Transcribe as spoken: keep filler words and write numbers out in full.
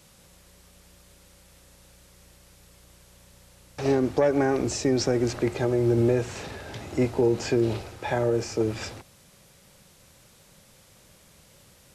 And Black Mountain seems like it's becoming the myth equal to Paris of